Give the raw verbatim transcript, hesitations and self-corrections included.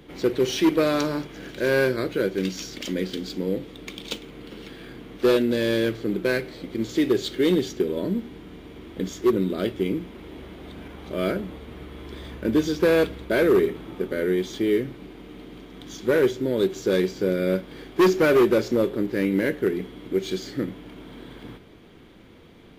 So Toshiba uh, hard drive is amazing small. Then uh, from the back you can see the screen is still on. It's even lighting. Alright. And this is the battery. The battery is here. It's very small. It says uh, this battery does not contain mercury, which is